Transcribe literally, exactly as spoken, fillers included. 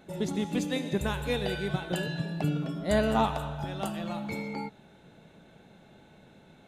Tipis-tipis ning jenake lho iki Pak Dul. Elok. Elok elok.